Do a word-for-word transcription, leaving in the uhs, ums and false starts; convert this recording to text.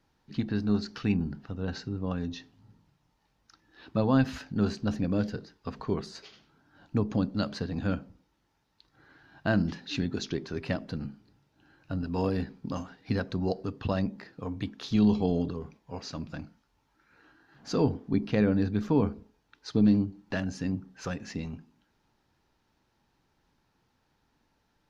keep his nose clean for the rest of the voyage. My wife knows nothing about it, of course. No point in upsetting her. And she would go straight to the captain. And the boy, well, he'd have to walk the plank or be keel-hauled or, or something. So we carry on as before, swimming, dancing, sightseeing.